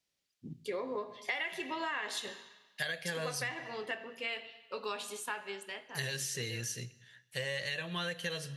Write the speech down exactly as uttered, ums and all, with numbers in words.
Que horror. Era que bolacha? Era aquelas... Desculpa a pergunta, é porque eu gosto de saber os detalhes. Eu sei, eu sei. É, era uma daquelas